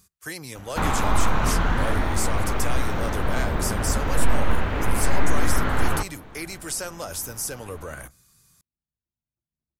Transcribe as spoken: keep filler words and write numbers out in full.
premium luggage options, buttery soft Italian leather bags, and so much more. And it's all priced at fifty to eighty percent less than similar brands.